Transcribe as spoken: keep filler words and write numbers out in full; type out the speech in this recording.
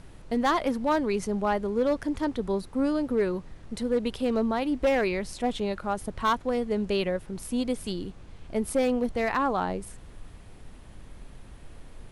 And that is one reason why the little contemptibles grew and grew until they became a mighty barrier stretching across the pathway of the invader from sea to sea, and saying with their allies,